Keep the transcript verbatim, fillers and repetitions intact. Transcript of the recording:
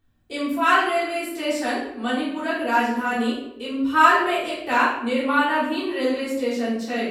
Imphal railway station मणिपुरक राजधानी इम्फालमे एकटा निर्माणाधीन रेलवे स्टेशन छै।